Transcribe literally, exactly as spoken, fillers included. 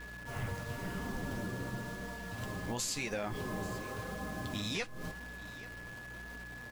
We'll see, though. Yep.